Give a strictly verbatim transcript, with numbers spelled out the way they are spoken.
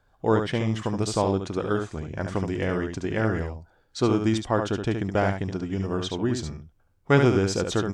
or a change from the solid to the earthly and from the airy to the aerial, so that these parts are taken back into the universal reason, whether this at certain